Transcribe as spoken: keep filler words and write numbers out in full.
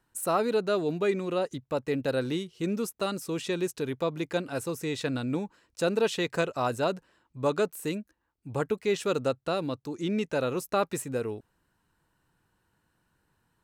ಸಾವಿರದ ಒಂಬೈನೂರ ಇಪ್ಪತ್ತೆಂಟರಲ್ಲಿ, ಹಿಂದೂಸ್ತಾನ್ ಸೋಷಿಯಲಿಸ್ಟ್ ರಿಪಬ್ಲಿಕನ್ ಅಸೋಸಿಯೇಷನ್ ಅನ್ನು ಚಂದ್ರಶೇಖರ್ ಆಜಾದ್, ಭಗತ್ ಸಿಂಗ್, ಭಟುಕೇಶ್ವರ್ ದತ್ತ ಮತ್ತು ಇನ್ನಿತರರು ಸ್ಥಾಪಿಸಿದರು.